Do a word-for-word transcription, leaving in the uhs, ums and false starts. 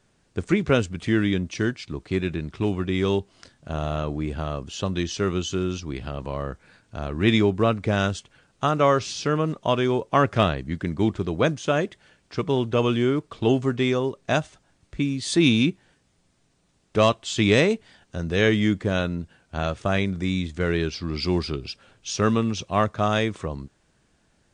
The Free Presbyterian Church, located in Cloverdale, uh, we have Sunday services, we have our uh, radio broadcast, and our sermon audio archive. You can go to the website, w w w dot cloverdale f p c dot c a, and there you can uh, find these various resources. Sermons archive from